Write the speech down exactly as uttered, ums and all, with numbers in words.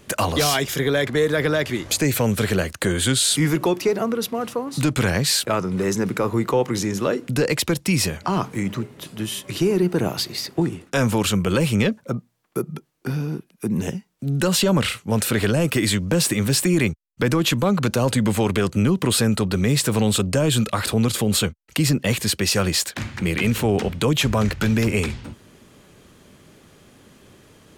alles. Ja, ik vergelijk meer dan gelijk wie. Stefan vergelijkt keuzes. U verkoopt geen andere smartphones? De prijs. Ja, dan deze heb ik al goedkoper gezien. De expertise. Ah, u doet dus geen reparaties. Oei. En voor zijn beleggingen... Uh, uh, uh, nee. Dat is jammer, want vergelijken is uw beste investering. Bij Deutsche Bank betaalt u bijvoorbeeld nul procent op de meeste van onze duizend achthonderd fondsen. Kies een echte specialist. Meer info op deutschebank punt be.